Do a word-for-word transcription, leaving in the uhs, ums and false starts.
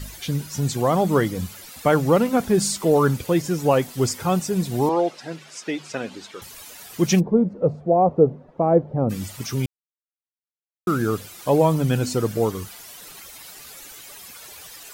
since Ronald Reagan by running up his score in places like Wisconsin's rural tenth State Senate District, which includes a swath of five counties between the interior along the Minnesota border.